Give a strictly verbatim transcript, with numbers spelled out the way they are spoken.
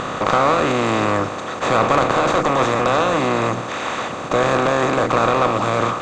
acaba y se va para casa como si nada, y entonces él le, le declara a la mujer